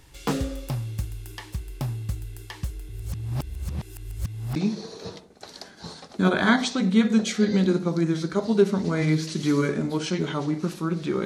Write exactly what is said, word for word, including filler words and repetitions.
Now, to actually give the treatment to the puppy, there's a couple different ways to do it, and we'll show you how we prefer to do it.